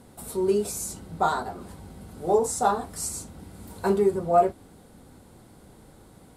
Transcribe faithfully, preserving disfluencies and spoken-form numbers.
fleece bottom, wool socks under the water.